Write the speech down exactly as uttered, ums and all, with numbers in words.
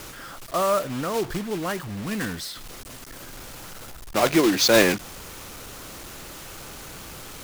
Uh, no, people like winners. No, I get what you're saying.